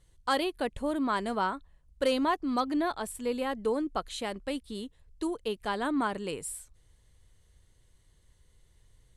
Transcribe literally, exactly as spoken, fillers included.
अरे कठोर मानवा, प्रेमात मग्न असलेल्या दोन पक्ष्यांपैकी तू एकाला मारलेस.